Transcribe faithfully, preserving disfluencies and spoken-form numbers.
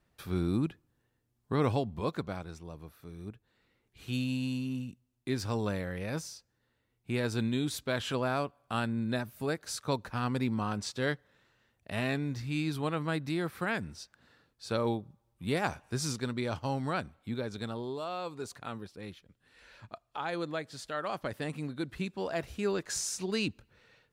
food, wrote a whole book about his love of food. He is hilarious. He has a new special out on Netflix called Comedy Monster, and he's one of my dear friends. So, yeah, this is going to be a home run. You guys are going to love this conversation. I would like to start off by thanking the good people at Helix Sleep.